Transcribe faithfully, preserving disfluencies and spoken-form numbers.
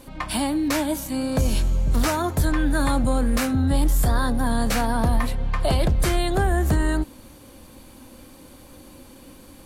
Hemmesi altına bollum men sana dar ettin özün